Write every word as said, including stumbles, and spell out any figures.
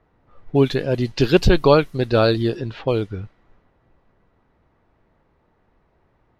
holte er die dritte Goldmedaille in Folge.